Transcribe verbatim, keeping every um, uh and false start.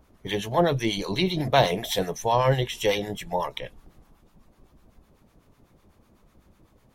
It is one of the leading banks in the foreign exchange market.